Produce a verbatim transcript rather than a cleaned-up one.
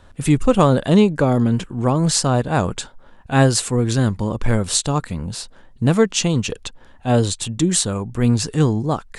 If you put on any garment wrong side out, as for example a pair of stockings, never change it, as to do so brings ill luck.